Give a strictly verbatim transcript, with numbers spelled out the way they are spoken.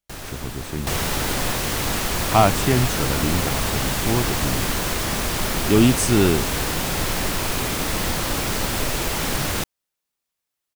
之后就睡了。他牵扯了领导很多的地方。有一次